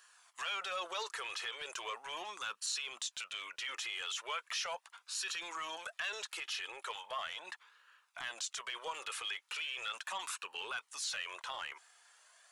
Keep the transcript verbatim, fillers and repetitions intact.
Rhoda welcomed him into a room that seemed to do duty as workshop, sitting room, and kitchen combined, and to be wonderfully clean and comfortable at the same time.